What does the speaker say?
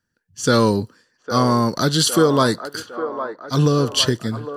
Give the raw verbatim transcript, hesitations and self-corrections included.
So um, I just feel like I love chicken.